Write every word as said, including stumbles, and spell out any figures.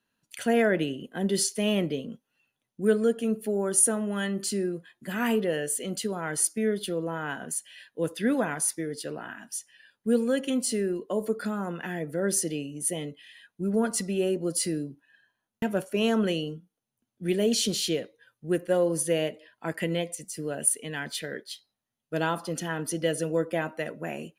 clarity, understanding. We're looking for someone to guide us into our spiritual lives or through our spiritual lives. We're looking to overcome our adversities, and we want to be able to have a family relationship with those that are connected to us in our church. But oftentimes it doesn't work out that way.